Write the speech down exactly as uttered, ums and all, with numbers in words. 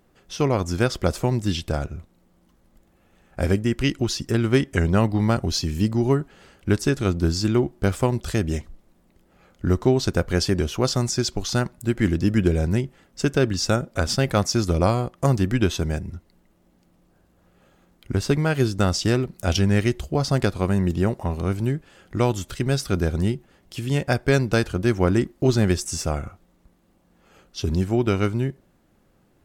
sur leurs diverses plateformes digitales. Avec des prix aussi élevés et un engouement aussi vigoureux, le titre de Zillow performe très bien. Le cours s'est apprécié de soixante-six pour cent depuis le début de l'année, s'établissant à cinquante-six dollars en début de semaine. Le segment résidentiel a généré trois cent quatre-vingts millions en revenus lors du trimestre dernier, qui vient à peine d'être dévoilé aux investisseurs. Ce niveau de revenus